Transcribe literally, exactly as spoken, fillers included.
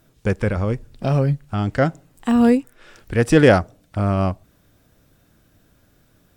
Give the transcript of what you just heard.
Peter, ahoj. Ahoj. Anka. Ahoj. Priatelia, uh,